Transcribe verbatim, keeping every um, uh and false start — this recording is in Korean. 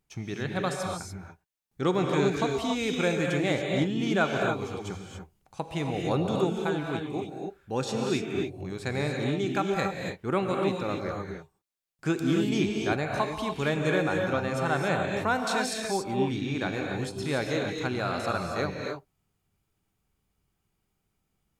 준비를 해봤습니다. 여러분 그 커피 브랜드 중에 일리라고 들어보셨죠? 커피 뭐 원두도 팔고 있고 머신도 있고 뭐 요새는 일리 카페 이런 것도 있더라고요. 그 일리라는 커피 브랜드를 만들어낸 사람은 프란체스코 일리라는 오스트리아계 이탈리아 사람인데요.